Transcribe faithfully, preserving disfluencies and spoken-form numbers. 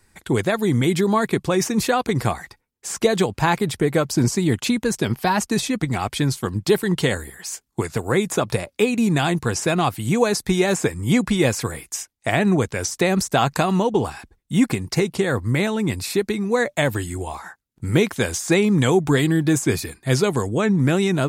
with every major marketplace and shopping cart. Schedule package pickups and see your cheapest and fastest shipping options from different carriers, with rates up to eighty-nine percent off U S P S and U P S rates. And with the Stamps dot com mobile app, you can take care of mailing and shipping wherever you are. Make the same no-brainer decision as over one million other